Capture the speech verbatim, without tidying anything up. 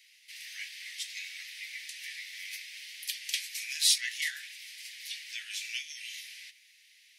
On this side here, there is no